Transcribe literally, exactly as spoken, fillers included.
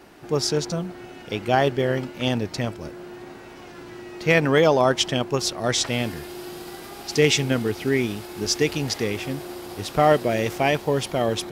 system, a guide bearing, and a template. ten rail arch templates are standard. Station number three, the sticking station, is powered by a five horsepower